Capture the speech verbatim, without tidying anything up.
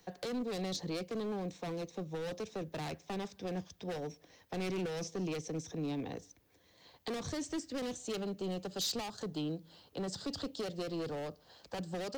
dat inwoners rekeninge ontvang het vir waterverbruik vanaf twintig twaalf, wanneer die laaste lesings geneem is. In Augustus twintig sewentien het 'n verslag gedien en is goedgekeur deur die Raad dat water